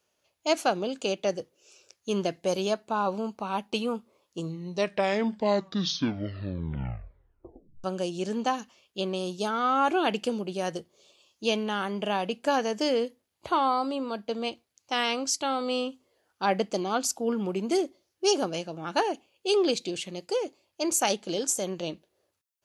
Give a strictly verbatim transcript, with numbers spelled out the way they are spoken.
எஃப்எம்மில் கேட்டது. இந்த பெரியப்பாவும் பாட்டியும் இந்த டைம் பார்த்து அவங்க இருந்தா என்னை யாரும் அடிக்க முடியாது. என்ன அன்று அடிக்காதது டாமி மட்டுமே. Thanks Tommy. அடுத்த நாள் ஸ்கூல் முடிந்து வேக வேகமாக இங்கிலீஷ் டியூஷனுக்கு என் சைக்கிளில் சென்றேன்.